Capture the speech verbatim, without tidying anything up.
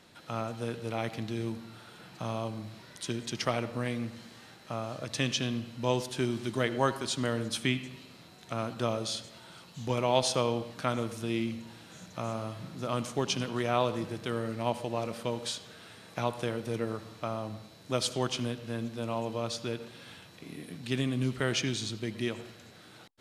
uh, that, that I can do um, to, to try to bring uh, attention both to the great work that Samaritan's Feet uh, does, but also kind of the, uh, the unfortunate reality that there are an awful lot of folks out there that are um, less fortunate than, than all of us, that getting a new pair of shoes is a big deal.